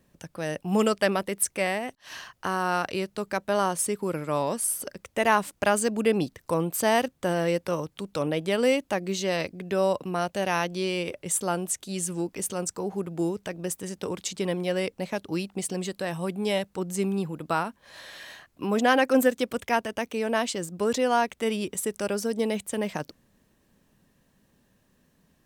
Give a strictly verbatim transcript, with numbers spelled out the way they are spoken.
takové monotematické a je to kapela Sigur Rós, která v Praze bude mít koncert, je to tuto neděli, takže kdo máte rádi islandský zvuk, islandskou hudbu, tak byste si to určitě neměli nechat ujít, myslím, že to je hodně podzimní hudba. Možná na koncertě potkáte taky Jonáše Zbořila, který si to rozhodně nechce nechat